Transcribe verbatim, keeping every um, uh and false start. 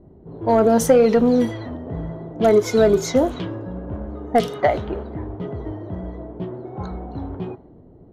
ഓരോ സൈഡും വലിച്ച് വലിച്ച് സെറ്റാക്കി.